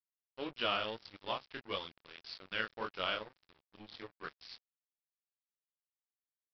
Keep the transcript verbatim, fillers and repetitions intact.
Oh, Giles, you've lost your dwelling place, and therefore, Giles, you'll lose your grace.